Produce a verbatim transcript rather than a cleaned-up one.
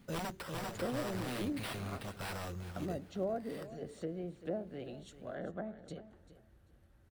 A majority of the city's buildings were erected